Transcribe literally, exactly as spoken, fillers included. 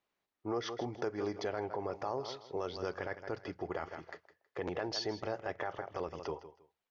No es comptabilitzaran com a tals les de caràcter tipogràfic, que aniran sempre a càrrec de l'editor.